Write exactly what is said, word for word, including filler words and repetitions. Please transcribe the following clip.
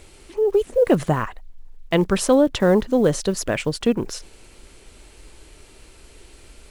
Why didn't we think of that? And Priscilla turned to the list of special students.